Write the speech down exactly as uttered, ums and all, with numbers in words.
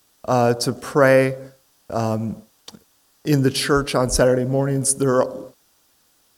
uh, to pray um, in the church on Saturday mornings. There are